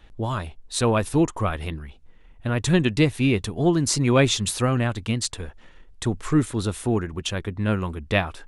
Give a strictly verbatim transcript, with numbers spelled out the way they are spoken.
"Why, so I thought," cried Henry, and I turned a deaf ear to all insinuations thrown out against her, till proof was afforded which I could no longer doubt.